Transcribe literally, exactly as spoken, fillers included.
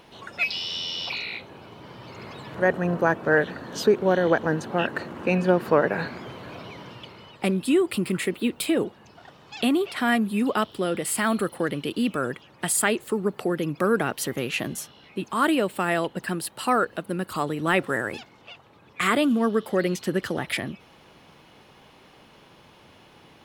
Red-winged blackbird, Sweetwater Wetlands Park, Gainesville, Florida. And you can contribute too. Anytime you upload a sound recording to eBird, a site for reporting bird observations, the audio file becomes part of the Macaulay Library, adding more recordings to the collection